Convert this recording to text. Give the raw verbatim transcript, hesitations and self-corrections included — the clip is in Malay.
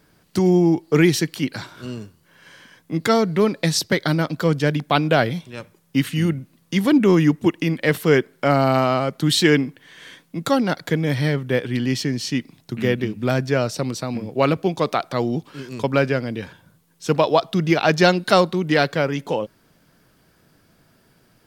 to raise a kid. Hmm. Engkau don't expect anak engkau jadi pandai. Yep. If you, even though you put in effort, uh, tuition, engkau nak kena have that relationship together, mm-hmm. belajar sama-sama. Mm. Walaupun kau tak tahu, mm-hmm. kau belajar dengan dia. Sebab waktu dia ajar kau tu, dia akan recall.